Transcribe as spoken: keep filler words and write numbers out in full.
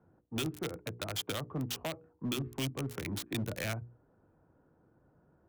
medført, at der er større kontrol med fodboldfans, end der er